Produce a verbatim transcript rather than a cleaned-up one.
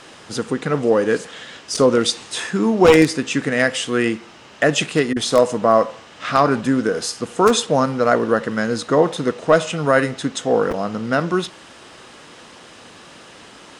if we can avoid it. So there's two ways that you can actually educate yourself about how to do this. The first one that I would recommend is go to the question writing tutorial on the members